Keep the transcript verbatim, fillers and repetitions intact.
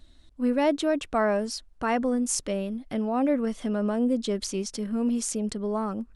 We read George Borrow's Bible in Spain and wandered with him among the gypsies to whom he seemed to belong.